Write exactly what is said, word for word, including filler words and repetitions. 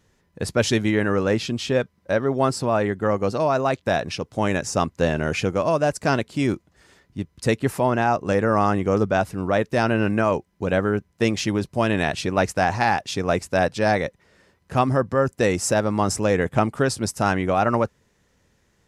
especially if you're in a relationship, every once in a while your girl goes, oh, I like that. And she'll point at something, or she'll go, oh, that's kind of cute. You take your phone out later on, you go to the bathroom, write down in a note whatever thing she was pointing at. She likes that hat. She likes that jacket. Come her birthday seven months later, come Christmas time, you go, I don't know what